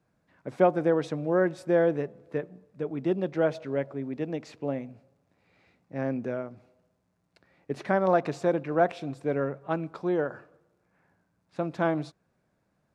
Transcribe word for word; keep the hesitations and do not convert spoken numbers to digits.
I felt that there were some words there that that, that we didn't address directly, we didn't explain. And uh, it's kind of like a set of directions that are unclear. Sometimes